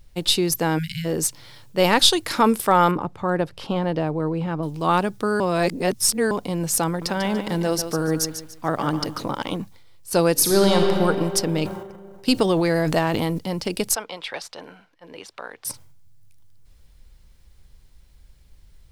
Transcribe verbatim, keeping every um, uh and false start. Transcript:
I choose them is they actually come from a part of Canada where we have a lot of birds in the summertime, and those birds are on decline. So it's really important to make people aware of that and, and to get some interest in, in these birds.